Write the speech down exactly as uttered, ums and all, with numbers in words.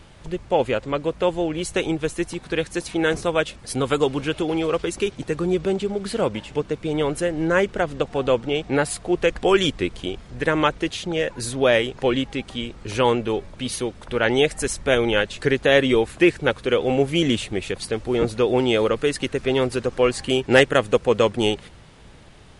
Gdy powiat ma gotową listę inwestycji, które chce sfinansować z nowego budżetu Unii Europejskiej i tego nie będzie mógł zrobić, bo te pieniądze najprawdopodobniej na skutek polityki, dramatycznie złej polityki rządu PiSu, która nie chce spełniać kryteriów tych, na które umówiliśmy się wstępując do Unii Europejskiej, te pieniądze do Polski najprawdopodobniej